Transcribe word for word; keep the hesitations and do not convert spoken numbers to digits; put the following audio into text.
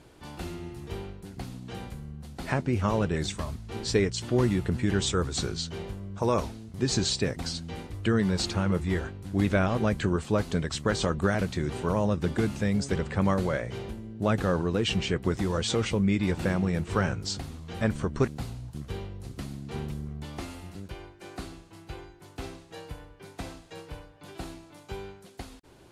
Happy holidays from Say It's For You Computer Services. Hello, this is Styx. During this time of year, we vowed like to reflect and express our gratitude for all of the good things that have come our way. Like our relationship with you, our social media family and friends. And for put